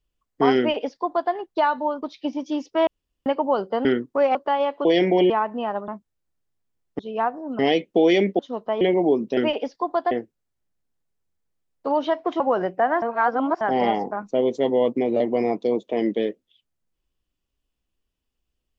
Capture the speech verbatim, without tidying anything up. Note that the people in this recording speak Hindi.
और हम्म। फिर इसको पता नहीं क्या बोल, कुछ किसी चीज पे लिखने को बोलते हैं ना, हम्म। कोई होता है या कुछ, पोयम बोल। याद नहीं आ रहा, मुझे मुझे याद है ना, हाँ, एक पोयम कुछ होता है। बोलने को बोलते तो हैं। फिर इसको पता, तो वो शायद कुछ बोल देता है ना, आजम बस आते हैं हाँ, इसका। सब उसका बहुत मजाक बनाते हैं उस टाइम पे।